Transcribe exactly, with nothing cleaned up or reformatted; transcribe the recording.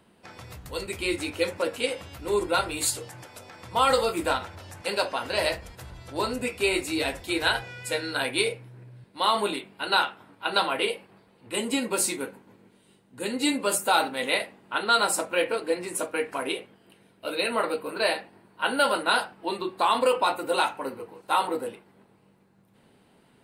ಒಂದು ಕೆಜಿ ಕೆಂಪಕ್ಕಿ ನೂರು gram is to. ಮಾಡುವ ವಿಧಾನ ಹೆಂಗಪ್ಪ ಅಂದ್ರೆ, ಒಂದು ಕೆಜಿ ಅಕ್ಕಿನ ಚೆನ್ನಾಗಿ ಮಾಮೂಲಿ ಅನ್ನ ಅನ್ನ ಮಾಡಿ ಗಂಜಿನ ಬಸಿಬೇಕು. ಗಂಜಿನ ಬಸ್ತಾದ್ಮೇಲೆ ಅನ್ನನ ಸಪರೇಟ್, ಗಂಜಿನ ಸಪರೇಟ್ ಮಾಡಿ ಅದನ್ನ ಏನ್ ಮಾಡ್ಬೇಕು ಅಂದ್ರೆ, ಅನ್ನವನ್ನ ಒಂದು ತಾಮ್ರ ಪಾತ್ರದಲ್ಲಿ ಹಾಕ್ಬಿಡ್ಬೇಕು. ತಾಮ್ರದಲ್ಲಿ